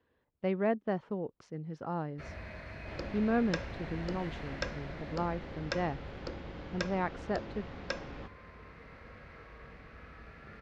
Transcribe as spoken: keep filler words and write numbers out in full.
They read their thoughts in his eyes. He murmured to them nonchalantly of life and death, and they accepted